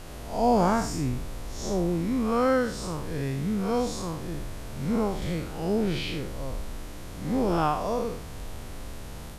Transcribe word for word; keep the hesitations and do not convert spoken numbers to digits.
Oh, I see. Oh, you learn, uh, and you know, uh, you don't take ownership of. You allow others.